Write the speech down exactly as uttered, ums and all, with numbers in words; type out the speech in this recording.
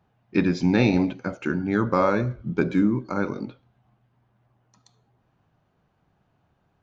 It is named after nearby Bedout Island.